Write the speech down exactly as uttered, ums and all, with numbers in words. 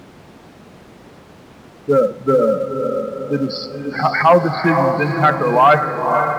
the the, the how decisions impact our life.